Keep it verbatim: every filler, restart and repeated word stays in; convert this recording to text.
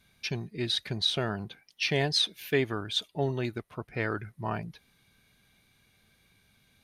is concerned, chance favors only the prepared mind.